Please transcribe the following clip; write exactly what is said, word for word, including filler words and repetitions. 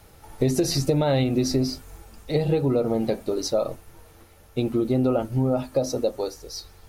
Este sistema de índices es regularmente actualizado, incluyendo las nuevas casas de apuestas.